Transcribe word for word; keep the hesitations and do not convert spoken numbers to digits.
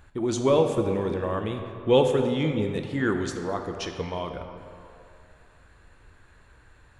It was well for the Northern Army, well for the Union, that here was the Rock of Chickamauga.